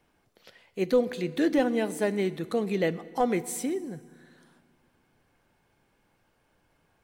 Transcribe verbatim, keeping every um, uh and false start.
Et donc les deux dernières années de Canguilhem en médecine